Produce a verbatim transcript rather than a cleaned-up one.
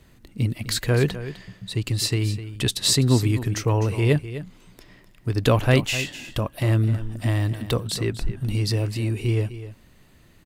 in Xcode. So you can see just a single view controller here with a .h, .m and a .zib, and here's our view here.